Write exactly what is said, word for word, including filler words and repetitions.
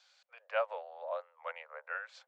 the devil on moneylenders.